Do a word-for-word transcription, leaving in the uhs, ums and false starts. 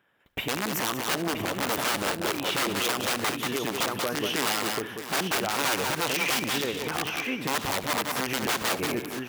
平常公务员的话呢，对一些我们相关的一些业务相关的事啊，管理啦，或者是讯之类的，就是跑步的资讯的跑步的资讯。